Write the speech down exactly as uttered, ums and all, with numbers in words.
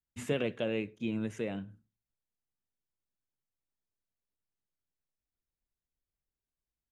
cerca de quienes sean.